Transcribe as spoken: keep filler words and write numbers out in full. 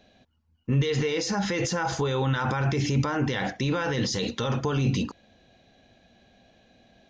Desde esa fecha fue una participante activa del sector político.